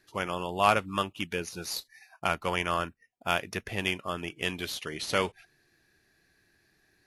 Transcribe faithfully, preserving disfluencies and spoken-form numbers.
going on, a lot of monkey business uh, going on uh, depending on the industry. So